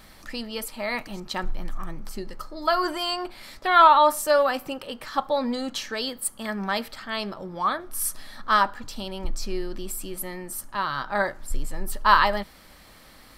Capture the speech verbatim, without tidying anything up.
previous hair and jump in onto the clothing. There are also, I think, a couple new traits and lifetime wants uh, pertaining to the seasons, uh, or seasons, uh, island.